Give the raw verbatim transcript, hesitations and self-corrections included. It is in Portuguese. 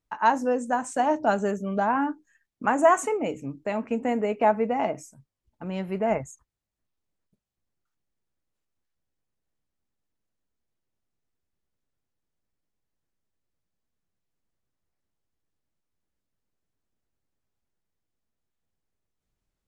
Às vezes dá certo, às vezes não dá, mas é assim mesmo. Tenho que entender que a vida é essa. A minha vida é essa.